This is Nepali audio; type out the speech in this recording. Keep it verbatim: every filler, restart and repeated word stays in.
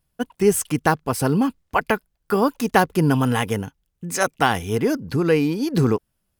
त्यस किताब पसलमा पटक्क किताब किन्न मन लागेन। जता हेऱ्यो धुलै धुलो।